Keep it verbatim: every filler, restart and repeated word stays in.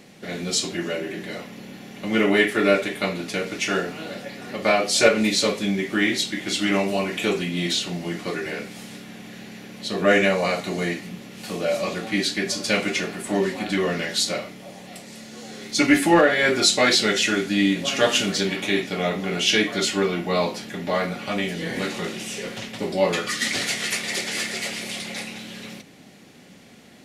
and this will be ready to go. I'm going to wait for that to come to temperature about seventy something degrees because we don't want to kill the yeast when we put it in. So right now we'll have to wait until that other piece gets to temperature before we can do our next step. So before I add the spice mixture, the instructions indicate that I'm going to shake this really well to combine the honey and the liquid, the water.